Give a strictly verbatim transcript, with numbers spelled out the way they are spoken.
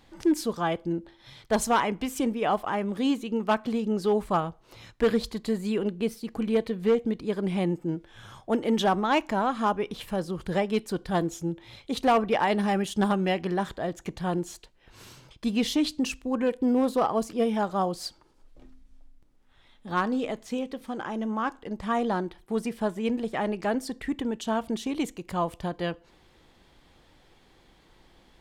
zu reiten. Das war ein bisschen wie auf einem riesigen, wackeligen Sofa, berichtete sie und gestikulierte wild mit ihren Händen. Und in Jamaika habe ich versucht, Reggae zu tanzen. Ich glaube, die Einheimischen haben mehr gelacht als getanzt. Die Geschichten sprudelten nur so aus ihr heraus. Rani erzählte von einem Markt in Thailand, wo sie versehentlich eine ganze Tüte mit scharfen Chilis gekauft hatte.